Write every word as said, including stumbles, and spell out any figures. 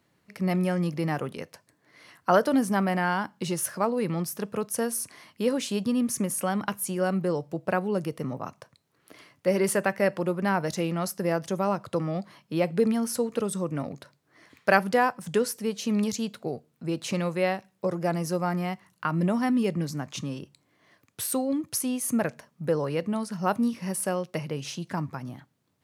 neměl nikdy narodit. Ale to neznamená, že schvaluji Munster proces, jehož jediným smyslem a cílem bylo popravu legitimovat. Tehdy se také podobná veřejnost vyjadřovala k tomu, jak by měl soud rozhodnout. Pravda v dost větším měřítku, většinově, organizovaně a mnohem jednoznačněji. Psům psí smrt bylo jedno z hlavních hesel tehdejší kampaně.